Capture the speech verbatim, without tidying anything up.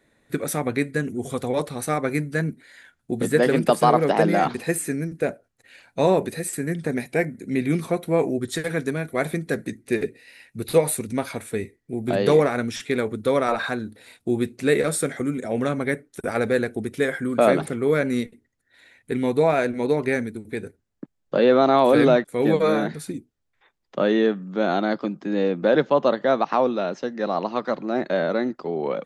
بتبقى صعبه جدا وخطواتها صعبه جدا، وبالذات بتلاقيك لو انت انت في سنه بتعرف اولى وثانيه تحلها. بتحس ان انت اه بتحس ان انت محتاج مليون خطوه، وبتشغل دماغك، وعارف انت بت... بتعصر دماغ حرفيا، وبتدور ايوه على مشكله وبتدور على حل، وبتلاقي اصلا حلول عمرها ما جت على بالك، وبتلاقي حلول، فاهم؟ فعلا. فاللي هو يعني الموضوع الموضوع جامد وكده، طيب انا هقول فاهم؟ لك فهو ب- بسيط. طيب انا كنت بقالي فتره كده بحاول اسجل على هاكر لان- رانك،